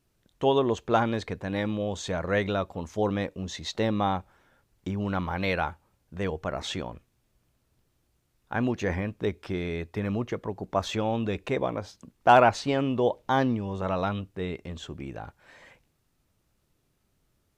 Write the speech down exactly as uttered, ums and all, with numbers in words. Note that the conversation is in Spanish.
todos los planes que tenemos se arreglan conforme un sistema y una manera de operación. Hay mucha gente que tiene mucha preocupación de qué van a estar haciendo años adelante en su vida.